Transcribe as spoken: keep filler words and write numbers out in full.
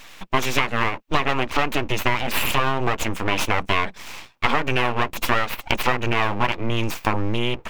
That's exactly right. Like on the content piece, there's so much information out there. It's hard to know what to trust. It's hard to know what it means for me